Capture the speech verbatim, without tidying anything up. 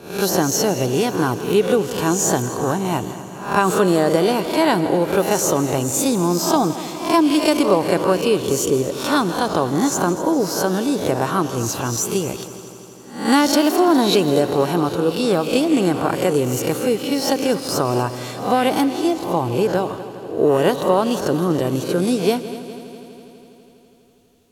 procents överlevnad vid blodcancern K M L. Pensionerade läkaren och professorn Bengt Simonsson kan blicka tillbaka på ett yrkesliv kantat av nästan osannolika behandlingsframsteg. När telefonen ringde på hematologiavdelningen på Akademiska sjukhuset i Uppsala var det en helt vanlig dag. Året var nittonhundranittionio.